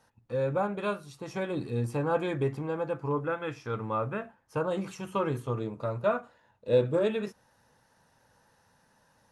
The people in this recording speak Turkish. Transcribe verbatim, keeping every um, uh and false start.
Ee, ben biraz işte şöyle e, senaryoyu betimlemede problem yaşıyorum abi. Sana ilk şu soruyu sorayım kanka. Ee, böyle bir